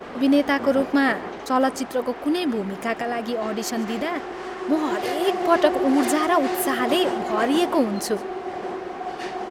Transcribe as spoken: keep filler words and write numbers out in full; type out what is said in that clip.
अभिनेताका रूपमा चलचित्रको कुनै भूमिकाका लागि अडिसन दिँदा म हरेक पटक ऊर्जा र उत्साहले भरिएको हुन्छु।